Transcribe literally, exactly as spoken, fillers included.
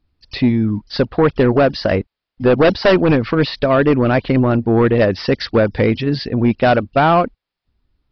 to support their website. The website, when it first started, when I came on board, it had six web pages, and we got about